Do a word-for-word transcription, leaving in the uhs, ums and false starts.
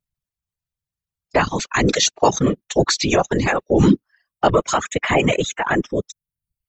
Darauf angesprochen, druckste Jochen herum, aber brachte keine echte Antwort.